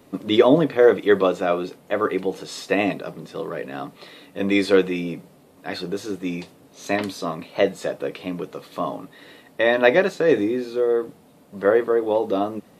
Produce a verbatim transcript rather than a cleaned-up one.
The only pair of earbuds I was ever able to stand up until right now, and these are the, actually this is the Samsung headset that came with the phone. And I gotta say, these are very, very well done.